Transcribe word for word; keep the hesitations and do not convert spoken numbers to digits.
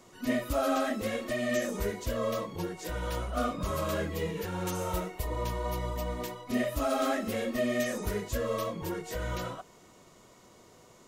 nifanye niwe chombo cha amani yako, nifanye niwe chombo cha